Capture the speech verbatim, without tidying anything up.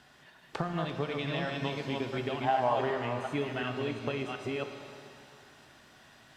permanently putting in there, mostly because we don't have our rear main field mount really plays the field.